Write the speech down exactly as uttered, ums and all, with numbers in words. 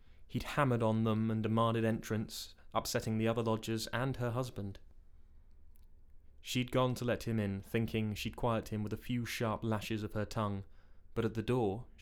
He'd hammered on them and demanded entrance, upsetting the other lodgers and her husband. She'd gone to let him in, thinking she'd quiet him with a few sharp lashes of her tongue, but at the door